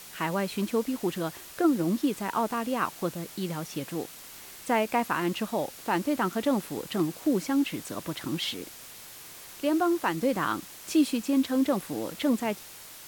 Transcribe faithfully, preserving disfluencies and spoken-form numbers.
海外寻求庇护者更容易在澳大利亚获得医疗协助。在该法案之后，反对党和政府正互相指责不诚实。联邦反对党继续坚称政府正在